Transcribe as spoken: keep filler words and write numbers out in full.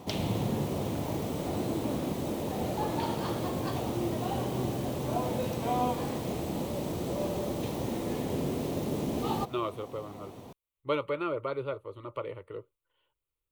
No, solo puede haber un alfa. Bueno, pueden haber varios alfas, una pareja, creo.